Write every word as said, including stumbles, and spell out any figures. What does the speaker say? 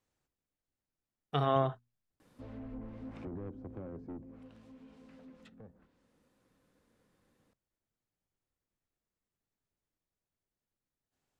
اه. وجايب صفاء يا سيدي.